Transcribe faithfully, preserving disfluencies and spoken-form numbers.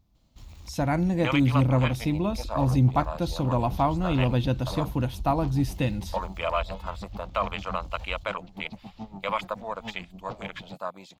Seran negatius i irreversibles els impactes sobre la fauna i la vegetació forestal existents. Olympialaisethan sitten talvisodan takia peruttiin, ja vasta vuodeksi tuhatyhdeksänsataaviisikymmentä